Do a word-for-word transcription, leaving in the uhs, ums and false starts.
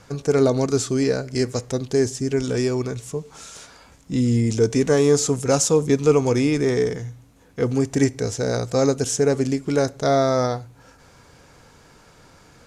Era el amor de su vida, que es bastante decir en la vida de un elfo. Y lo tiene ahí en sus brazos viéndolo morir. eh, es muy triste. O sea, toda la tercera película está